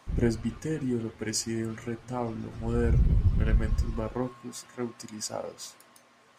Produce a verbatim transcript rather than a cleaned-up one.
El presbiterio lo preside un retablo moderno con elementos barrocos reutilizados.